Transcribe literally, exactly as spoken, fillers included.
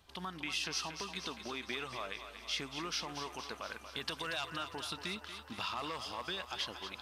বর্তমান বিশ্ব সম্পর্কিত বই বের হয় সেগুলো সংগ্রহ করতে পারেন। এতে করে আপনার প্রস্তুতি ভালো হবে আশা করি।